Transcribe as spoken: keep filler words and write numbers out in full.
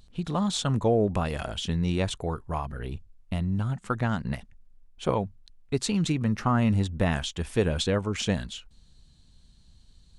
He'd lost some gold by us in the escort robbery and not forgotten it, so it seems he'd been trying his best to fit us ever since.